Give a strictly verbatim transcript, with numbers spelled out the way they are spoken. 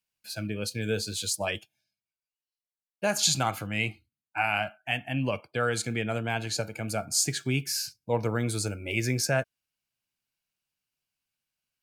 somebody listening to this is just like, that's just not for me. Uh, and, and look, there is going to be another Magic set that comes out in six weeks. Lord of the Rings was an amazing set.